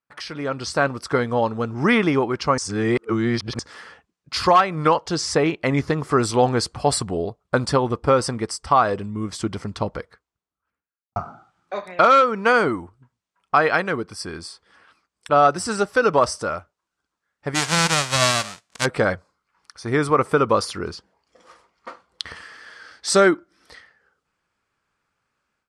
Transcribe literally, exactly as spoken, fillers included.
actually understand what's going on, when really what we're trying to say is try not to say anything for as long as possible until the person gets tired and moves to a different topic. Okay. Oh, no. I, I know what this is. Uh, this is a filibuster. Have you heard of... Um... Okay. So here's what a filibuster is. So,